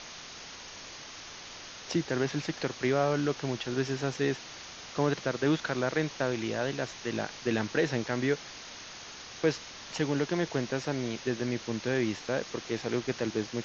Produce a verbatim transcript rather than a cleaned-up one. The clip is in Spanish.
Sí, tal vez el sector privado lo que muchas veces hace es como tratar de buscar la rentabilidad de las, de la, de la empresa. En cambio, pues según lo que me cuentas a mí, desde mi punto de vista, porque es algo que tal vez